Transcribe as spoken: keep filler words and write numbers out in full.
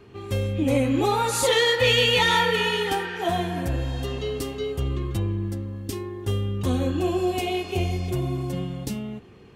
내 모습이 야위었까요?